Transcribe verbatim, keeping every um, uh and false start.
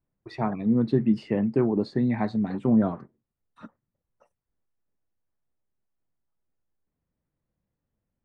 不下来，因为这笔钱对我的生意还是蛮重要的。